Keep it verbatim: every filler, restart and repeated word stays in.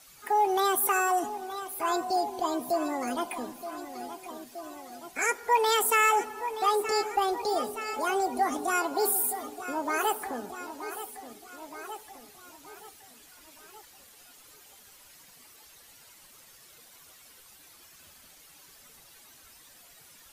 को नया साल ट्वेंटी ट्वेंटी मुबारक हो। आपको नया साल ट्वेंटी ट्वेंटी यानी दो हज़ार बीस मुबारक हो।